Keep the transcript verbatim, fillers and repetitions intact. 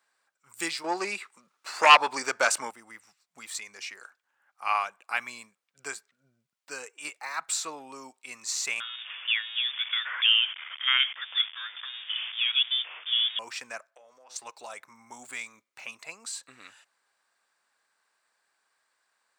visually, probably the best movie we've we've seen this year. Uh, I mean, the the absolute insane motion that almost look like moving paintings. Mm-hmm.